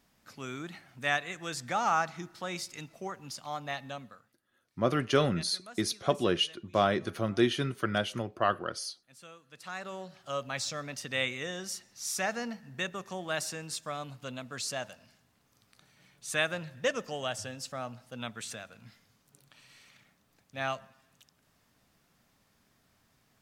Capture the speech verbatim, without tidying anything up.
conclude that it was God who placed importance on that number. Mother Jones is published by the Foundation for National Progress. And so the title of my sermon today is Seven Biblical Lessons from the Number Seven. Seven Biblical Lessons from the Number Seven. Now,